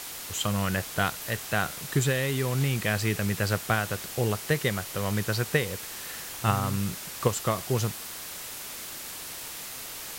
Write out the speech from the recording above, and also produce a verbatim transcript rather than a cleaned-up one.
sanoin, että, että kyse ei ole niinkään siitä, mitä sä päätät olla tekemättä, vaan mitä sä teet. Mm. Ähm, koska kun sä